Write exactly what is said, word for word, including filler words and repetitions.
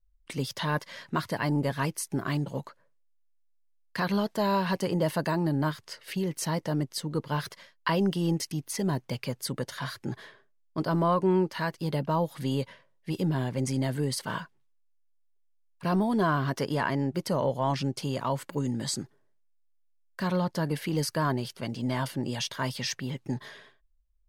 Tat, machte einen gereizten Eindruck. Carlotta hatte in der vergangenen Nacht viel Zeit damit zugebracht, eingehend die Zimmerdecke zu betrachten, und am Morgen tat ihr der Bauch weh, wie immer, wenn sie nervös war. Ramona hatte ihr einen Bitterorangentee aufbrühen müssen. Carlotta gefiel es gar nicht, wenn die Nerven ihr Streiche spielten.